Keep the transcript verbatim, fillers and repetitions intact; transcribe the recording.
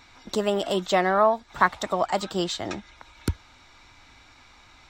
giving a general practical education.